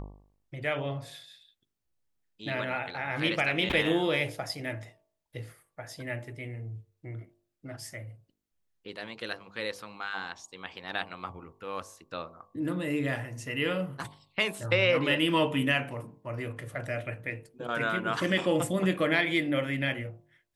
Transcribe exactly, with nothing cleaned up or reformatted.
Mirá vos. Y No, no, bueno, que las a, a mí, mujeres para mí Perú también, es fascinante. Es fascinante. Tienen, mm, no sé. y también que las mujeres son más, te imaginarás, ¿no? Más voluptuosas y todo, ¿no? No me digas, ¿en serio? ¿En No, no me serio? animo a opinar, por, por Dios, qué falta de respeto. No, ¿Usted, qué, no, no. usted me confunde con alguien ordinario?